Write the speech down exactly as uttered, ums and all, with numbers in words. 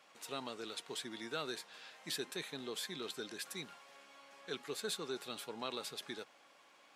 trama de las posibilidades y se tejen los hilos del destino. El proceso de transformar las aspiraciones